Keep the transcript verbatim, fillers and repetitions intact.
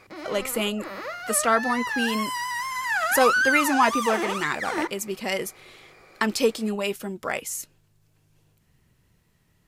like saying the Starborn Queen. So the reason why people are getting mad about it is because I'm taking away from Bryce.